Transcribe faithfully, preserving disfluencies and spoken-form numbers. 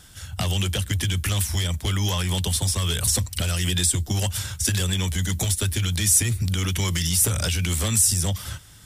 avant de percuter de plein fouet un poids lourd arrivant en sens inverse. À l'arrivée des secours, ces derniers n'ont pu que constater le décès de l'automobiliste âgé de vingt-six ans.